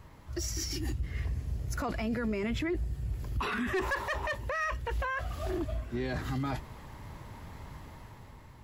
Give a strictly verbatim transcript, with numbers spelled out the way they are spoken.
It's called anger management. Yeah, I'm a